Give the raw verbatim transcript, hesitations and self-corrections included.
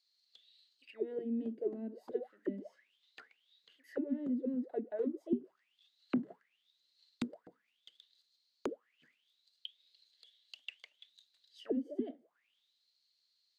You can really make a lot of stuff with this. Pixelite as well, it's quite bouncy. So this is it.